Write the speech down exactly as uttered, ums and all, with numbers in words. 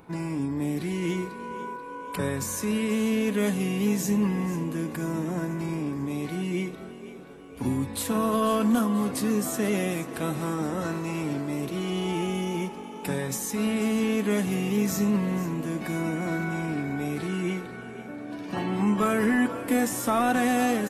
मेरी कैसी रही जिंदगानी मेरी, पूछो न मुझसे कहानी मेरी। कैसी रही जिंदगानी मेरी, अंबर के सारे